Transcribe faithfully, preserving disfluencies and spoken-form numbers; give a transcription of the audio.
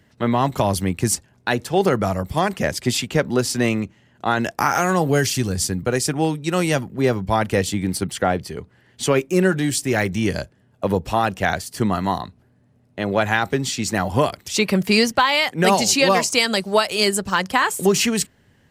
My mom calls me because I told her about our podcast because she kept listening on, I don't know where she listened, but I said, well, you know, you have we have a podcast you can subscribe to. So I introduced the idea of a podcast to my mom. And what happens? She's now hooked. She confused by it? No. Like, did she well, understand, like, what is a podcast? Well, she was